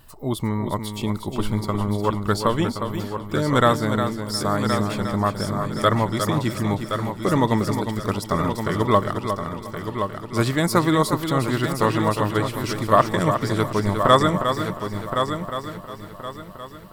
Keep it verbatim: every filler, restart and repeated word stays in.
w ósmym odcinku poświęconym WordPressowi. Tym razem zajmiemy się tematem darmowych zdjęć i filmów, które mogą zostać wykorzystane na Twojego bloga. Zadziwiająco wiele osób wciąż wierzy w to, że można wejść w wyszukiwarkę, napisać odpowiednią frazę